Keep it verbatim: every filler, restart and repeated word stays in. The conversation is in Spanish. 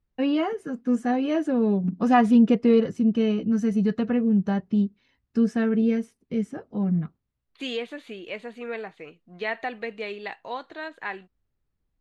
¿Sabías o tú sabías o, o sea, sin que te, hubiera- sin que, no sé, si yo te pregunto a ti, ¿tú sabrías eso o no? Sí, esa sí, esa sí me la sé. Ya tal vez de ahí las otras,